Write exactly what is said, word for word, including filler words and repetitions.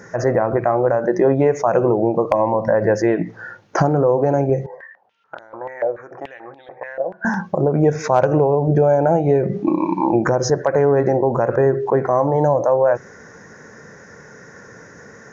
ऐसे जाके टांग अड़ा देते हो। ये फारग लोगों का काम होता है, जैसे थन लोग है ना, ये मैं खुद की लैंग्वेज में कह रहा हूँ, मतलब ये फारग लोग जो है ना, ये घर से पटे हुए, जिनको घर पे कोई काम नहीं ना होता, वो